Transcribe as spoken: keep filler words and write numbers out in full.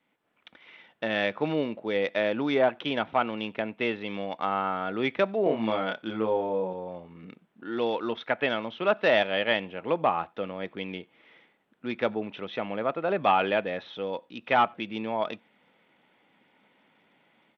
Eh, comunque eh, lui e Archina fanno un incantesimo a lui Kaboom, lo, lo, lo scatenano sulla terra, i Ranger lo battono e quindi lui Kaboom ce lo siamo levato dalle balle. Adesso i capi di nuovo